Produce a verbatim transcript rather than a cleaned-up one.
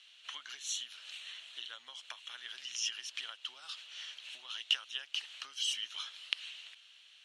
progressive et la mort par paralysie respiratoire ou arrêt cardiaque peuvent suivre.